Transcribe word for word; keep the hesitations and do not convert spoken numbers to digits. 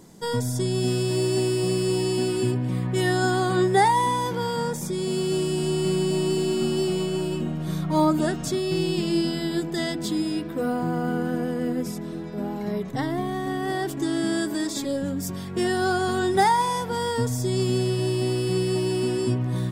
See, you'll never see all the tears that she cries right after the shows. You'll never see